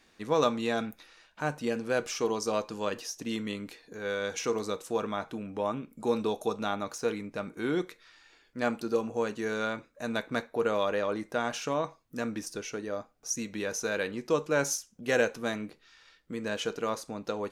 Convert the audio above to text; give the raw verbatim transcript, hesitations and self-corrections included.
valamilyen, hát ilyen websorozat vagy streaming sorozat formátumban gondolkodnának szerintem ők. Nem tudom, hogy ennek mekkora a realitása, nem biztos, hogy a cé bé es erre nyitott lesz. Gareth Wang minden esetre azt mondta, hogy